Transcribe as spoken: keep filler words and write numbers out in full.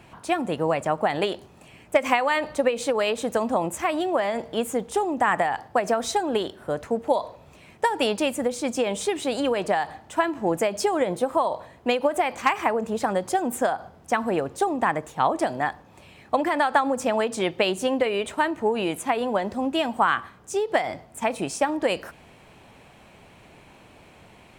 这样的一个外交惯例。在台湾，这被视为是总统蔡英文一次重大的外交胜利和突破。到底这次的事件是不是意味着川普在就任之后，美国在台海问题上的政策将会有重大的调整呢？我们看到，到目前为止，北京对于川普与蔡英文通电话，基本采取相对